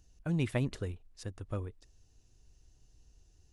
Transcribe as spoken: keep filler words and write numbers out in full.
"Only faintly," said the poet.